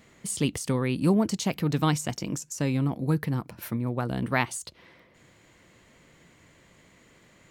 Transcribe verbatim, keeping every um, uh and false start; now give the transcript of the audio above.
Sleep story, you'll want to check your device settings so you're not woken up from your well-earned rest.